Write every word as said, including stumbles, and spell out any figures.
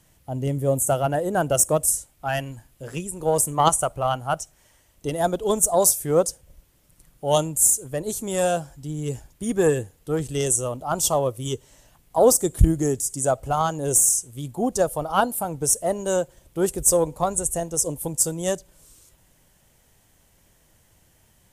an dem wir uns daran erinnern, dass Gott einen riesengroßen Masterplan hat, den er mit uns ausführt. Und wenn ich mir die Bibel durchlese und anschaue, wie ausgeklügelt dieser Plan ist, wie gut der von Anfang bis Ende durchgezogen, konsistent ist und funktioniert,